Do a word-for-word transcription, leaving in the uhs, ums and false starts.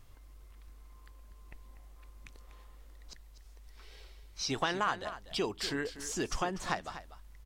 喜欢辣的就吃四川菜吧。